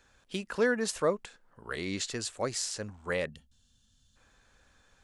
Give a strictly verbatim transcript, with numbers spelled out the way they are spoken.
He cleared his throat, raised his voice, and read.